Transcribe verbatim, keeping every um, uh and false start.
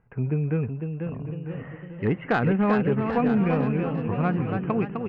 등등등 등등등 여의치가 않은 상황에서 수박 능력을 벗어나지 못하고 있고